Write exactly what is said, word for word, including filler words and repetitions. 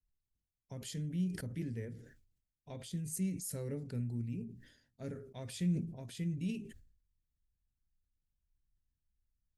option B Kapil Dev, option C Saurav Ganguly और option option D